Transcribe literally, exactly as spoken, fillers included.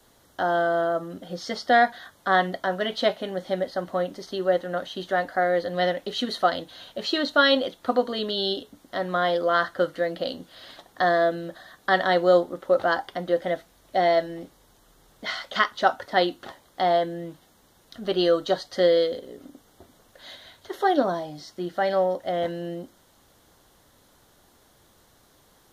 um, his sister, and I'm going to check in with him at some point to see whether or not she's drank hers and whether if she was fine. If she was fine, it's probably me and my lack of drinking, um, and I will report back and do a kind of um, catch-up type um, video just to to finalise the final um,